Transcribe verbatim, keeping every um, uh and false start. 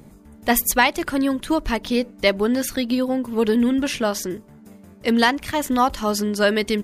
Das zweite Konjunkturpaket der Bundesregierung wurde nun beschlossen. Im Landkreis Nordhausen soll mit dem